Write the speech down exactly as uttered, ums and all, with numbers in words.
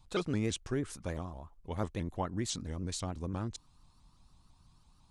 certainly is proof that they are, or have been quite recently, on this side of the mountain.